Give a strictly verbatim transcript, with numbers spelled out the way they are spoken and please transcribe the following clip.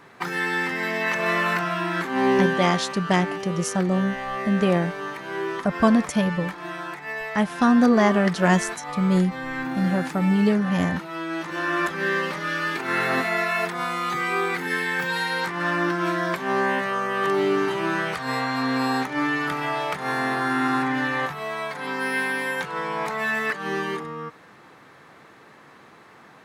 I dashed back to the salon, and there, upon a table, I found a letter addressed to me in her familiar hand.